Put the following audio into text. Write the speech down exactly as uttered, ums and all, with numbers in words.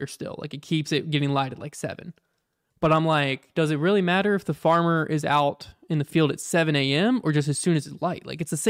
still. Like it keeps it getting light at like seven. But I'm like, does it really matter if the farmer is out in the field at seven a.m. or just as soon as it's light? Like it's the